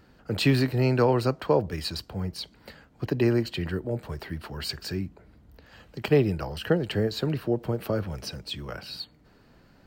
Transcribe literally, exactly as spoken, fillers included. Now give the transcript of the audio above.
On Tuesday, Canadian dollar is up twelve basis points, with the daily exchange rate one point three four six eight. The Canadian dollar is currently trading at seventy-four point five one cents U S.